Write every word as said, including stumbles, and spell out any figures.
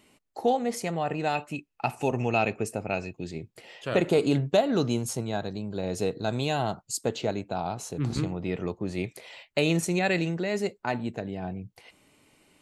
come siamo arrivati a formulare questa frase così? Certo. Perché il bello di insegnare l'inglese, la mia specialità, se mm-hmm. possiamo dirlo così, è insegnare l'inglese agli italiani.